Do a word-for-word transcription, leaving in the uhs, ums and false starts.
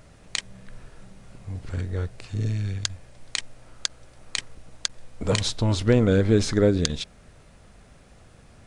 Vou pegar aqui. Dá uns tons bem leves a esse gradiente.